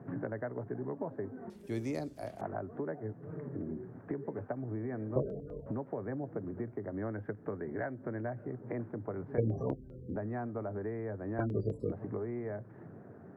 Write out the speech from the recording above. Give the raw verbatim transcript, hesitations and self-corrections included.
se le cargo a este tipo de cosas. Y hoy día, a la altura que el tiempo que estamos viviendo, no podemos permitir que camiones, ¿cierto?, de gran tonelaje entren por el centro, dañando las veredas, dañando, ¿cierto?, la ciclovía.